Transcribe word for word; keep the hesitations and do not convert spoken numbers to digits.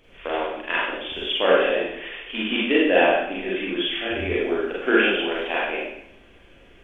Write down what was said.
from Athens to Sparta. And he, he did that because he was trying to get where the Persians were attacking